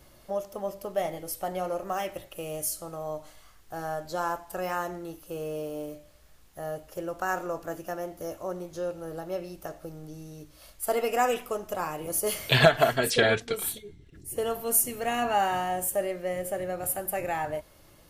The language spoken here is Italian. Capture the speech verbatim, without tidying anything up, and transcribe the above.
Molto molto bene lo spagnolo ormai perché sono eh, già tre anni che, eh, che lo parlo praticamente ogni giorno della mia vita, quindi sarebbe grave il contrario. Se, se non Certo. fossi, se non fossi brava sarebbe, sarebbe abbastanza grave.